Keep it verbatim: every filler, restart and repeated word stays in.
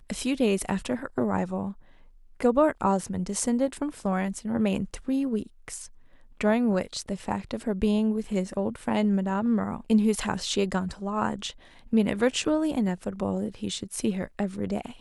A few days after her arrival, Gilbert Osmond descended from Florence and remained three weeks, during which the fact of her being with his old friend Madame Merle, in whose house she had gone to lodge, made it virtually inevitable that he should see her every day.